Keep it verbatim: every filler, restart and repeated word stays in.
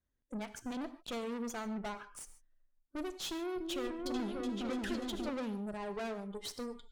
The next minute Jerry was on the box. With a cheery chirp to me, they creaked a ring that I well understood.